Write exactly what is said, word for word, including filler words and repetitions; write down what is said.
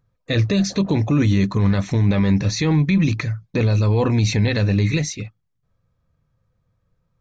El texto concluye con una fundamentación bíblica de la labor misionera de la Iglesia.